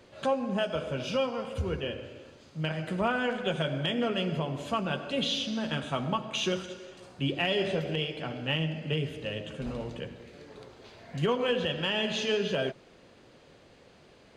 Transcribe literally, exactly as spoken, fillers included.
kan hebben gezorgd voor de merkwaardige mengeling van fanatisme en gemakzucht die eigen bleek aan mijn leeftijdgenoten. Jongens en meisjes uit